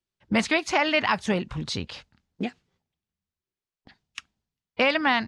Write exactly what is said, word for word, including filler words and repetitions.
Men skal vi ikke tale lidt aktuel politik? Ja. Ellemann